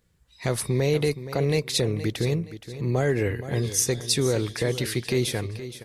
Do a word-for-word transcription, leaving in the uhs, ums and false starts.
have made a connection between murder and sexual gratification.